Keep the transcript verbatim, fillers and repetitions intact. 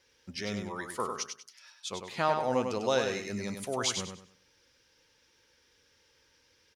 January first. So count on a delay in the enforcement